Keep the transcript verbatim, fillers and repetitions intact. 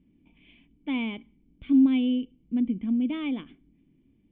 แต่ทำไมมันถึงทำไม่ได้ล่ะ